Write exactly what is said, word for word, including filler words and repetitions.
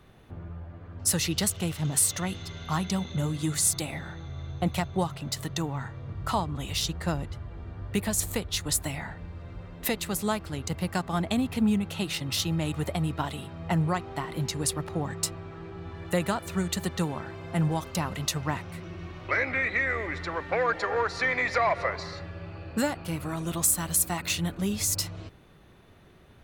So she just gave him a straight, I don't know you stare, and kept walking to the door, calmly as she could, because Fitch was there. Fitch was likely to pick up on any communication she made with anybody and write that into his report. They got through to the door and walked out into Rec. Linda Hughes to report to Orsini's office. That gave her a little satisfaction at least.